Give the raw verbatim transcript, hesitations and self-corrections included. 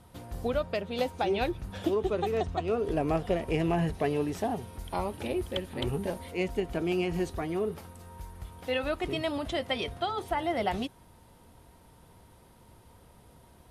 ¿Puro perfil español? Sí, puro perfil español, la máscara es más españolizada. Ah, ok, perfecto. Uh-huh. Este también es español. Pero veo que sí tiene mucho detalle, todo sale de la misma.